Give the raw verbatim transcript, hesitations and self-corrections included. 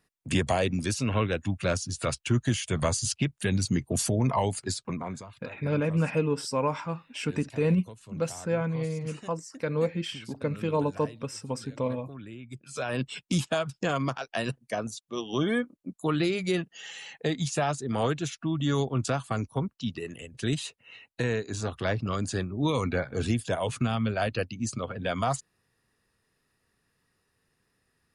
Wir beiden wissen, Holger Douglas ist das Tückischste, was es gibt, wenn das Mikrofon auf ist und man sagt... احنا لعبنا حلو الصراحة الشوط الثاني بس يعني الحظ كان وحش وكان في غلطات بس بسيطة. Ich habe ja mal eine ganz berühmte Kollegin. Ich saß im Heute-Studio und sag, wann kommt die denn endlich? Es ist doch gleich neunzehn Uhr und da rief der Aufnahmeleiter, die ist noch in der Maske.